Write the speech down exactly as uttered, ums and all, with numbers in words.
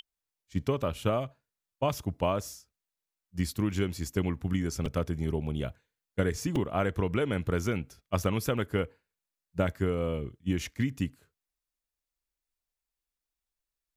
Și tot așa, pas cu pas, distrugem sistemul public de sănătate din România, care, sigur, are probleme în prezent. Asta nu înseamnă că dacă ești critic